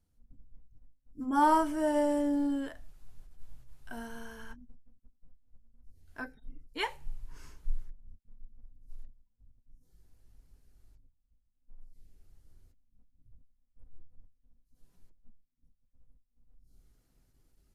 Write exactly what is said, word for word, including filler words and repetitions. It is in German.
Marvel. Äh, okay. Ja.